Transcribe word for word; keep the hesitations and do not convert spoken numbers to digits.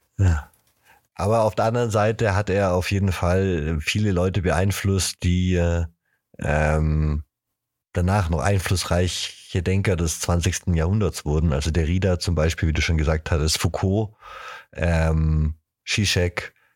Ja. Aber auf der anderen Seite hat er auf jeden Fall viele Leute beeinflusst, die äh, ähm, danach noch einflussreiche Denker des zwanzigsten Jahrhunderts wurden. Also Derrida zum Beispiel, wie du schon gesagt hattest, Foucault, ähm, Zizek,